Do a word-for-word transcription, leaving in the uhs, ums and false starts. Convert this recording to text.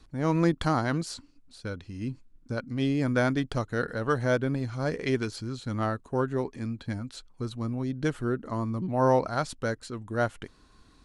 "The only times," said he, "that me and Andy Tucker ever had any hiatuses in our cordial intents was when we differed on the moral aspects of grafting.